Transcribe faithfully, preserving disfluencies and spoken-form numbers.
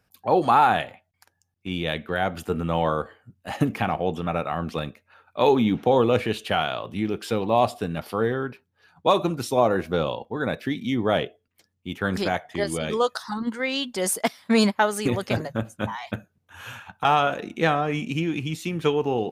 Oh my. He uh, grabs the Nor and kind of holds him out at arm's length. Oh, you poor luscious child. You look so lost and afraid. Welcome to Slaughtersville. We're going to treat you right. He turns okay, back to... Does he uh, look hungry? Does I mean, how's he looking at this guy? Uh, yeah, he, he seems a little